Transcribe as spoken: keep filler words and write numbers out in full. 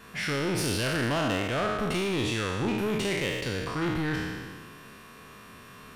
Shrooms every Monday. Dark Poutine is your weekly ticket to the creepier